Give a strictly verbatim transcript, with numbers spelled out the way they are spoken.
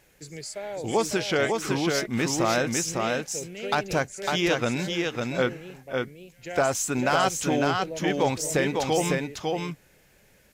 russische Cruise Missiles, Missiles attackieren, attackieren äh, äh, das NATO-Übungszentrum